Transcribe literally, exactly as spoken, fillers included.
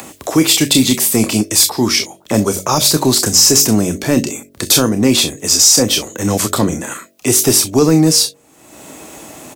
Quick strategic thinking is crucial, and with obstacles consistently impending, determination is essential in overcoming them. It's this willingness